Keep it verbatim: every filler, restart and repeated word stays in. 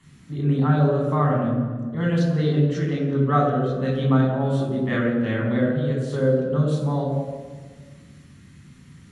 in the Isle of Farne, earnestly entreating the brothers that he might also be buried there, where he had served no small